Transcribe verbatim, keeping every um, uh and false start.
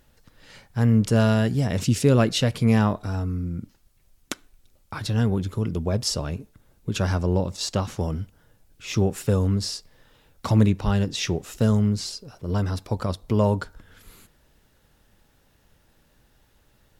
And uh, yeah, if you feel like checking out, um, I don't know what you call it, the website, which I have a lot of stuff on, short films, comedy pilots, short films, the Limehouse Podcast blog.